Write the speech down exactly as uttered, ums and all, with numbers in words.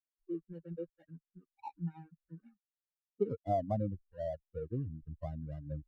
business and defense now. Uh, my name is Brad Soder, and you can find me on LinkedIn.